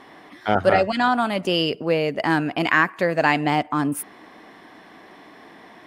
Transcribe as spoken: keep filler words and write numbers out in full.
Uh-huh. But I went out on a date with um, an actor that I met on